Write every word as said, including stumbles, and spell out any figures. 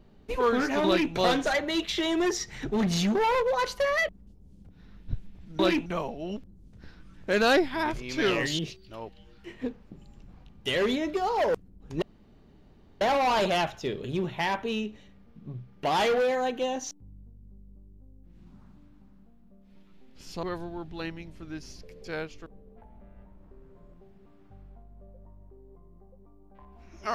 You first heard how many like, puns months. I make, Seamus? Would you want to watch that? Like, no. And I have to. Nope. There you go. Now I have to. Are you happy? Bioware, I guess? Whoever we're blaming for this catastrophe.